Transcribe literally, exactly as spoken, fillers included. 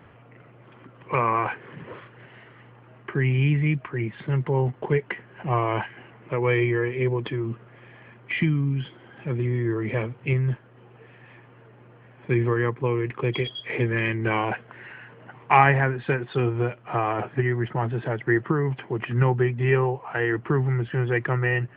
Uh, pretty easy, pretty simple, quick. Uh, that way you're able to choose if you already have in, so you've already uploaded, click it, and then uh, I have it set so that uh, video responses has to be approved, which is no big deal. I approve them as soon as they come in.